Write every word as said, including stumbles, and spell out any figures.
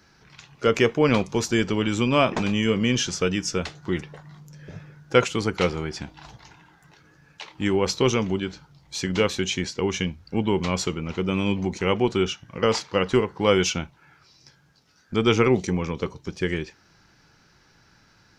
Как я понял, после этого лизуна на нее меньше садится пыль. Так что заказывайте. И у вас тоже будет всегда все чисто. Очень удобно, особенно когда на ноутбуке работаешь. Раз, протер клавиши. Да даже руки можно вот так вот потереть.